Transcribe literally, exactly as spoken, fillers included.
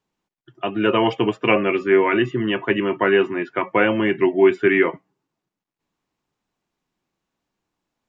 А для того, чтобы страны развивались, им необходимы полезные ископаемые и другое сырье.